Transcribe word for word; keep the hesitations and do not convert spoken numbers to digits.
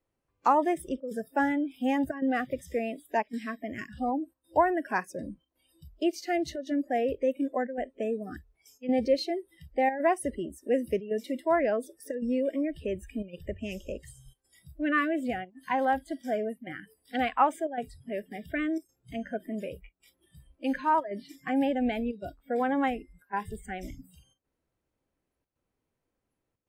All this equals a fun, hands-on math experience that can happen at home or in the classroom. Each time children play, they can order what they want. In addition, there are recipes with video tutorials so you and your kids can make the pancakes. When I was young, I loved to play with math, and I also liked to play with my friends and cook and bake. In college, I made a menu book for one of my class assignments.